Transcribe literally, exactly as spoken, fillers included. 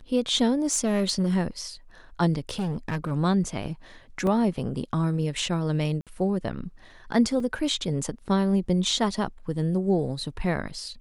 He had shown the Saracen host, under King Agramante, driving the army of Charlemagne before them, until the Christians had finally been shut up within the walls of Paris,